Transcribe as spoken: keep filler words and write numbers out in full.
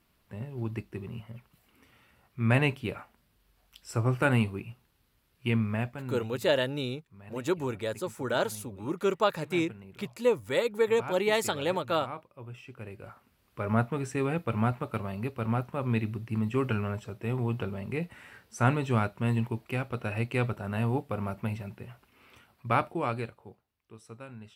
हैं वो दिखते भी नहीं हैं। मैंने किया, सफलता नहीं हुई, ये मैं पण। कर्मचाऱ्यांनी म्हज्या भुरग्याचो फुडार सुगूर करपा खातीर कितले वेगवेगळे पर्याय सांगले म्हाका। अवश्य करेगा, परमात्मा की सेवा है, परमात्मा करवाएंगे। परमात्मा अब मेरी बुद्धि में जो डलवाना चाहते हैं वो डलवाएंगे। सामने जो आत्मा है जिनको क्या पता है क्या बताना है वो परमात्मा ही जानते हैं। बाप को आगे रखो तो सदा निश्चित